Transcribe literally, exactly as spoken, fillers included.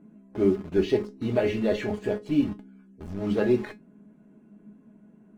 que de cette imagination fertile, vous allez